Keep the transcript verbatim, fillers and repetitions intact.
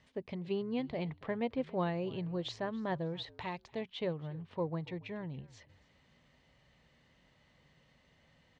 The convenient and primitive way in which some mothers packed their children for winter journeys.